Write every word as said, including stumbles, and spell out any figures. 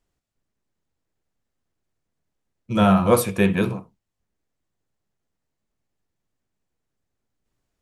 Não, eu acertei mesmo.